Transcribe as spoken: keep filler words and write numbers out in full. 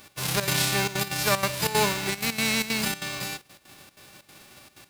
affections are for me.